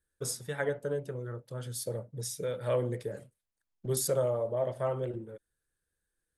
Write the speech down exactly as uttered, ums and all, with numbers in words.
بس في حاجات تانية انت ما جربتهاش الصراحة، بس هقول لك يعني. بص انا بعرف اعمل